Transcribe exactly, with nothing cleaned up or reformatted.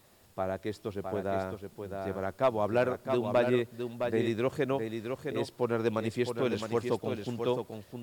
para que esto se, pueda, esto se pueda llevar a cabo. Hablar, a cabo, de, un valle, de un valle del hidrógeno, del hidrógeno es poner de manifiesto, poner de manifiesto el esfuerzo conjunto